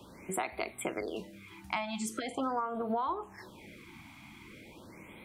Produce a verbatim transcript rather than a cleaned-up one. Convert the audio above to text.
exact activity. And you just place them along the wall.